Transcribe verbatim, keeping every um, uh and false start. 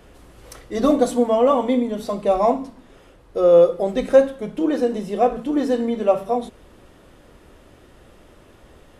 Et donc à ce moment-là, en mai mille neuf cent quarante, euh, on décrète que tous les indésirables, tous les ennemis de la France